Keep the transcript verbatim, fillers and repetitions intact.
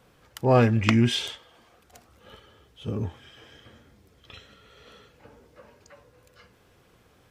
lime juice. So